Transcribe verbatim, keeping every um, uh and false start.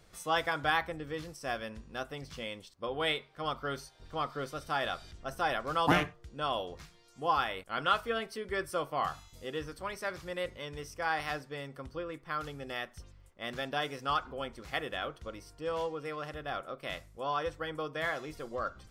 It's like I'm back in Division seven. Nothing's changed. But wait. Come on, Cruz. Come on, Cruz. Let's tie it up. Let's tie it up. Ronaldo. No. Why? I'm not feeling too good so far. It is the twenty-seventh minute, and this guy has been completely pounding the net. And Van Dijk is not going to head it out, but he still was able to head it out. Okay. Well, I just rainbowed there. At least it worked.